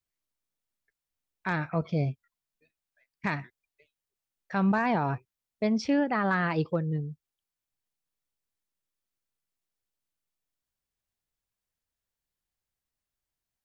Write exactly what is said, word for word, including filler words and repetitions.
อ่าโอเคค่ะคำใบ้เหรอเป็นชื่อดาราอีกคนหนึ่ง